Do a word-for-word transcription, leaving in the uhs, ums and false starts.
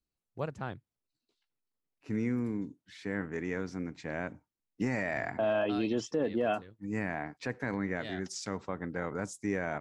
What a time. Can you share videos in the chat? Yeah. Uh, you uh, just you did, yeah. To. Yeah. Check that link out, yeah. dude. It's so fucking dope. That's the uh